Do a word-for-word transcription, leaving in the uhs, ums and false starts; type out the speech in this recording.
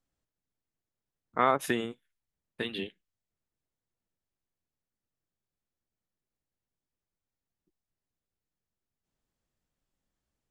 Ah, sim, entendi.